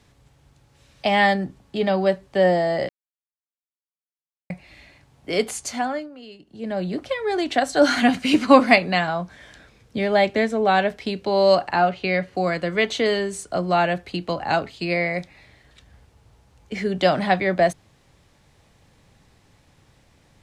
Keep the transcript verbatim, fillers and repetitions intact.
And, you know, with the, it's telling me, you know, you can't really trust a lot of people right now. You're like, there's a lot of people out here for the riches, a lot of people out here who don't have your best.